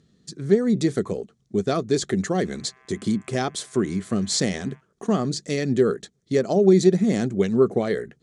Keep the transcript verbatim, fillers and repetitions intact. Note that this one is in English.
It's very difficult, without this contrivance, to keep caps free from sand, crumbs, and dirt, yet always at hand when required.